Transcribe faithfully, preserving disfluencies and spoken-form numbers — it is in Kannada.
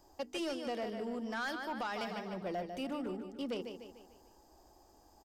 ಪ್ರತಿಯೊಂದರಲ್ಲೂ ನಾಲ್ಕು ಬಾಳೆಹಣ್ಣುಗಳ ತಿರುಳು ಇವೆ.